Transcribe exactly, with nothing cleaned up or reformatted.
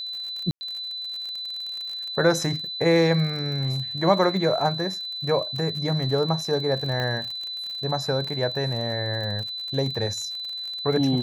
Pero sí, em, yo me acuerdo que yo antes, yo, de- Dios mío, yo demasiado quería tener, demasiado quería tener Play tres. Porque tipo, Mm,